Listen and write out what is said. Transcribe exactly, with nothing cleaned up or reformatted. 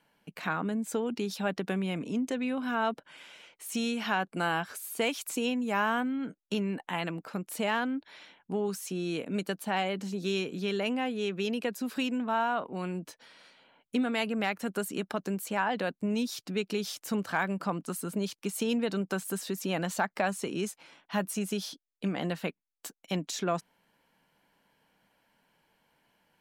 Carmen so, die ich heute bei mir im Interview habe. Sie hat nach sechzehn Jahren in einem Konzern, wo sie mit der Zeit je, je länger, je weniger zufrieden war und immer mehr gemerkt hat, dass ihr Potenzial dort nicht wirklich zum Tragen kommt, dass das nicht gesehen wird und dass das für sie eine Sackgasse ist, hat sie sich im Endeffekt entschlossen,